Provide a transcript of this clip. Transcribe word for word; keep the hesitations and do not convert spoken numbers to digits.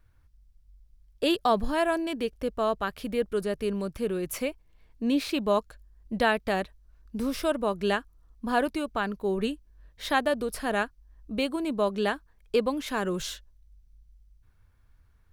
এই অভয়ারণ্যে দেখতে পাওয়া পাখিদের প্রজাতির মধ্যে রয়েছে নিশি বক, ডার্টার, ধূসর বগলা, ভারতীয় পানকৌড়ি, সাদা দোছারা, বেগুনি বগলা এবং সারস।